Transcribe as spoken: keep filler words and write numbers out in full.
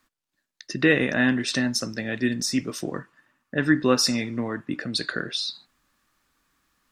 Today, I understand something I didn't see before: every blessing ignored becomes a curse.